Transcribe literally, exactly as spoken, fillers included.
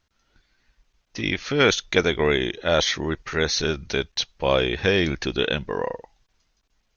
The first category as represented by Hail to the Emperor!